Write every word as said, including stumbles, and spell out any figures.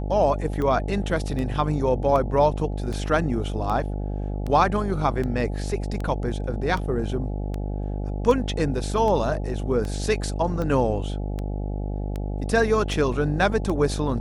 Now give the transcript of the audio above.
Or if you are interested in having your boy brought up to the strenuous life, why don't you have him make sixty copies of the aphorism, "A punch in the solar is worth six on the nose"? You tell your children never to whistle